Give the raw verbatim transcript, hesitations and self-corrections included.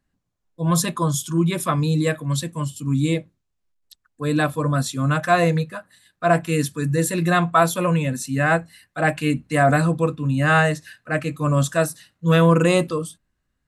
cómo se construye familia, cómo se construye pues la formación académica para que después des el gran paso a la universidad, para que te abras oportunidades, para que conozcas nuevos retos.